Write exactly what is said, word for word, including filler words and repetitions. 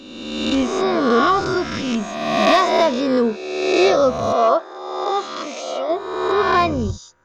entreprise, Verstavino, et reprend, construction, compagnie.